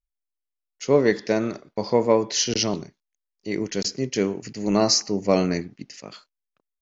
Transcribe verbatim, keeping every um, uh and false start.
"Człowiek ten pochował trzy żony i uczestniczył w dwunastu walnych bitwach."